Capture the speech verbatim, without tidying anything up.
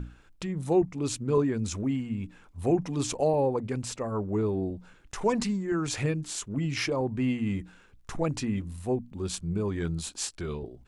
Devoteless millions we, voteless all against our will, twenty years hence we shall be twenty voteless millions still.